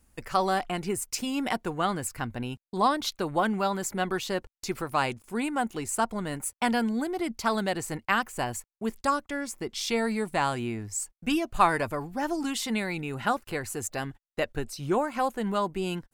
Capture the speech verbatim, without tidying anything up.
McCullough and his team at The Wellness Company launched the One Wellness membership to provide free monthly supplements and unlimited telemedicine access with doctors that share your values. Be a part of a revolutionary new healthcare system that puts your health and well-being